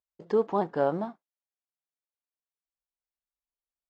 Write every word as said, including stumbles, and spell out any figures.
point com